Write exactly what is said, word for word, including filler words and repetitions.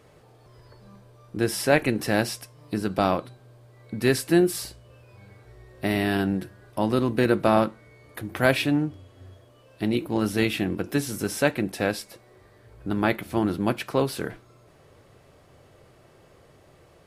The second test is about distance and a little bit about compression and equalization, but this is the second test and the microphone is much closer.